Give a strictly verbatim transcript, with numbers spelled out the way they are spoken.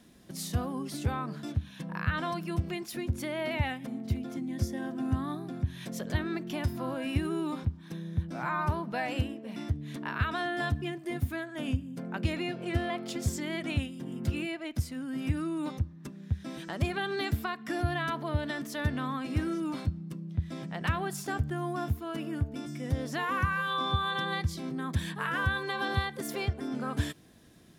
but so strong. I know you've been treated, treating yourself wrong, so let me care for you. Oh baby, I'ma love you differently. I'll give you electricity, give it to you. And even if I could, I wouldn't turn on you. And I would stop the world for you, because I wanna let you know I'll never let this feeling go.